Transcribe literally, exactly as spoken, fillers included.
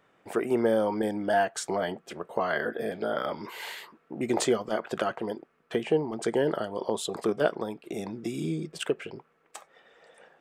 for email min max length required, and um, you can see all that with the documentation. Once again, I will also include that link in the description.